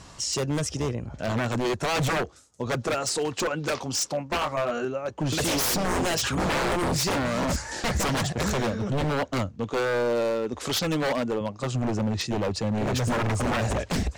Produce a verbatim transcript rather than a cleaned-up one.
الشيء الناس كدايرين انا غادي يتراجعوا وغادي صوتوا عندكم ستوندار كل شيء سامحش بخير نيميرو واحد دونك دونك فرشنا نيميرو واحد دابا ما نقدرش نقول زعما داكشي اللي لعب ثاني